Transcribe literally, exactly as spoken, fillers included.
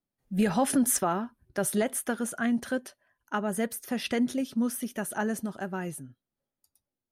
Wir hoffen zwar, dass Letzteres eintritt, aber selbstverständlich muss sich das alles noch erweisen.